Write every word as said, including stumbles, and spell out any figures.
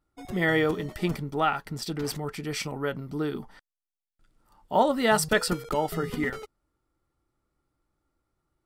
Mario in pink and black instead of his more traditional red and blue. All of the aspects of golf are here.